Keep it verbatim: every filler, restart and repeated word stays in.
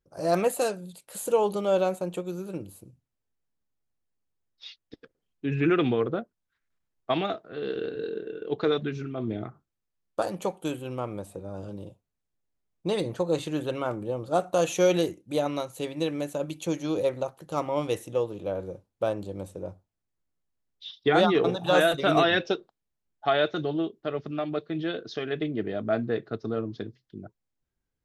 Yani mesela kısır olduğunu öğrensen çok üzülür müsün? Üzülürüm bu arada. Ama e, o kadar da üzülmem ya. Ben çok da üzülmem mesela hani. Ne bileyim çok aşırı üzülmem biliyor musun? Hatta şöyle bir yandan sevinirim. Mesela bir çocuğu evlatlık almama vesile olur ileride. Bence mesela. Bu Yani yandan da o biraz hayata sevinirim. hayata hayata dolu tarafından bakınca söylediğin gibi ya ben de katılıyorum senin fikrine.